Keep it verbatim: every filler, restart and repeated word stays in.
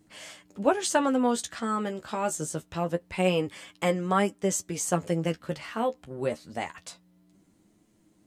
What are some of the most common causes of pelvic pain, and might this be something that could help with that?